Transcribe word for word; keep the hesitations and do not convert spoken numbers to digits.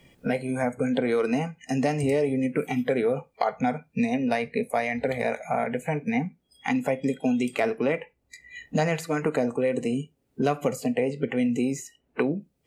like you have to enter your name, and then here you need to enter your partner name. Like if I enter here a different name, and if I click on the calculate, then it's going to calculate the love percentage between these two.